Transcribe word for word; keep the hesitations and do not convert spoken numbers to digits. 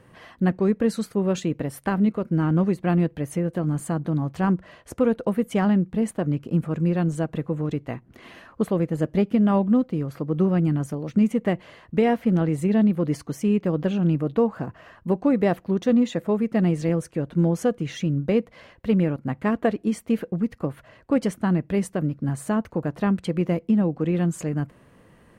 на кој присуствуваше и представникот на новоизбраниот претседател на САД Доналд Трамп, според официјален представник информиран за преговорите. Условите за прекин на огнот и ослободување на заложниците беа финализирани во дискусиите одржани во Доха, во кои беа вклучени шефовите на израелскиот Мосад и Шин Бет, премиерот на Катар и Стив Уитков, кој ќе стане представник на САД кога Трамп ќе биде инаугуриран следната